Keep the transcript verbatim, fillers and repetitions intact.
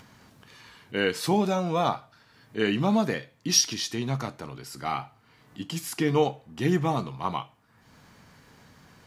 えー、相談は、えー、今まで意識していなかったのですが、行きつけのゲイバーのママ、